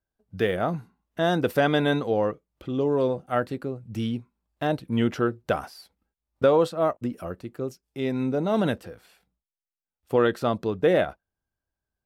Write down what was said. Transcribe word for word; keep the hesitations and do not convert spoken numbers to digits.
der, and the feminine or plural article die, and neuter das. Those are the articles in the nominative. For example, der.